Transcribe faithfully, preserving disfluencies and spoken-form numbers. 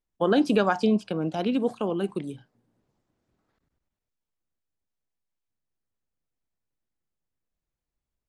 والله انت جوعتيني انت كمان، تعالي لي بكره والله كليها.